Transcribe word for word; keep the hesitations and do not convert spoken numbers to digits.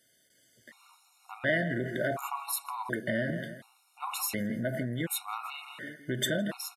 The man looked up from his book and, noticing nothing newsworthy, returned his